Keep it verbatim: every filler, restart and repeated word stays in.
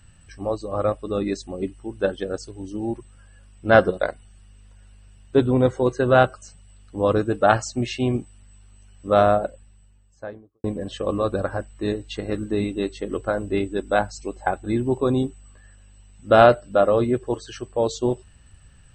شما ظاهرا خدای اسماعیل پور در جلسه حضور ندارن. بدون فوت وقت وارد بحث میشیم و سعی میکنیم انشاءالله در حد چهل دقیقه چهل و پنج دقیقه بحث رو تقریر بکنیم. بعد برای پرسش و پاسخ